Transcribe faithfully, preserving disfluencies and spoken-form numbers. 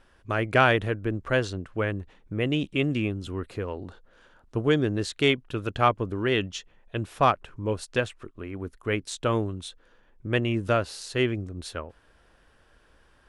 My guide had been present when many Indians were killed. The women escaped to the top of the ridge and fought most desperately with great stones, many thus saving themselves.